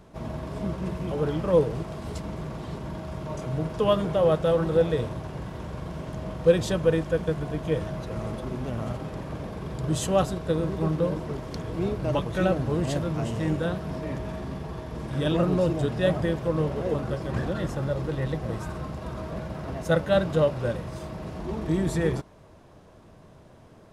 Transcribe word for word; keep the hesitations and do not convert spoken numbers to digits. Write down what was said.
ಅವರೆಲ್ಲರೂ ಮುಕ್ತವಾದಂಥ ವಾತಾವರಣದಲ್ಲಿ ಪರೀಕ್ಷೆ ಬರೀತಕ್ಕಂಥದ್ದಕ್ಕೆ ವಿಶ್ವಾಸಕ್ಕೆ ತೆಗೆದುಕೊಂಡು ಮಕ್ಕಳ ಭವಿಷ್ಯದ ದೃಷ್ಟಿಯಿಂದ ಎಲ್ಲರನ್ನೂ ಜೊತೆಯಾಗಿ ತೆಗೆದುಕೊಂಡು ಹೋಗಬೇಕು ಅಂತಕ್ಕಂಥದ್ದನ್ನು ಈ ಸಂದರ್ಭದಲ್ಲಿ ಹೇಳಲಿಕ್ಕೆ ಬಯಸ್ತೀನಿ. ಸರ್ಕಾರದ ಜವಾಬ್ದಾರಿ ಪಿ ಯು ಸಿ